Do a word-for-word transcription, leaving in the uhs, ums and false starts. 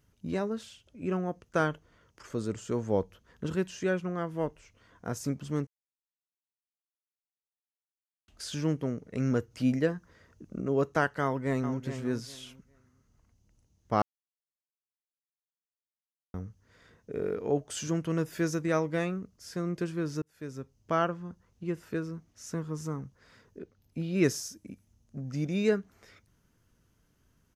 E elas irão optar por fazer o seu voto. Nas redes sociais não há votos. Há simplesmente que se juntam em matilha no ataque a alguém, alguém muitas vezes pá, não. Ou que se juntam na defesa de alguém, sendo muitas vezes a defesa parva e a defesa sem razão. E esse, diria